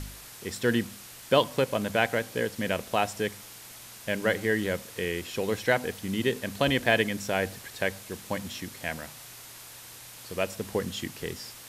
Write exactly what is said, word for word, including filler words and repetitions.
a sturdy belt clip on the back right there. It's made out of plastic. And right here you have a shoulder strap if you need it, and plenty of padding inside to protect your point and shoot camera. So that's the point and shoot case.